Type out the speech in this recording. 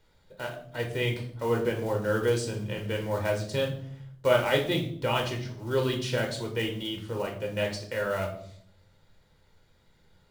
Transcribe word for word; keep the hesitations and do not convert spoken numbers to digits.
I think I would have been more nervous and, and been more hesitant. But I think Doncic really checks what they need for like the next era